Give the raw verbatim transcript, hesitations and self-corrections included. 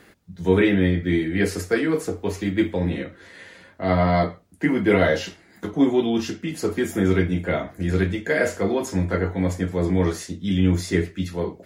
во время еды вес остается, после еды полнею. Ты выбираешь, какую воду лучше пить, соответственно, из родника. Из родника, из колодца, но так как у нас нет возможности или не у всех пить